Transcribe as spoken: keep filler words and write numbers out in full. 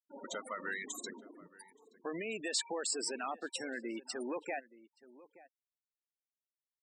which I find very interesting. For me, this course is an opportunity to look at